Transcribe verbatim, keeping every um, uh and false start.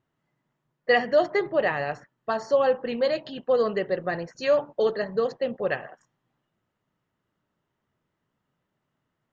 Tras dos temporadas, pasó al primer equipo donde permaneció otras dos temporadas.